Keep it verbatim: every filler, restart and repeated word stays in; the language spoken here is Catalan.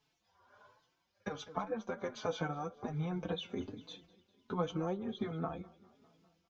Els pares d'aquest sacerdot tenien tres fills, dues noies i un noi.